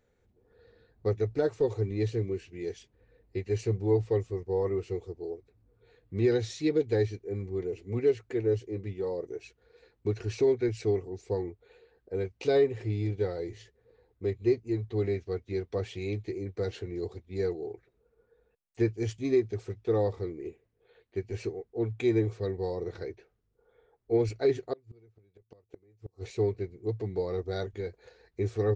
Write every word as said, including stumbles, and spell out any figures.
Wat 'n plek van genesing moes wees, het 'n simbool van verwaarlosing geword. Meer as sewe duisend inwoners, moeders, kinders en bejaardes, moet gesondheidsorg ontvang in 'n klein gehuurde huis met net een toilet wat deur pasiënte en personeel gedeel word. Dit is nie net 'n vertraging nie, dit is 'n ontkenning van waardigheid. Ons eis antwoorde van die Departement van Gesondheid en Openbare Werke en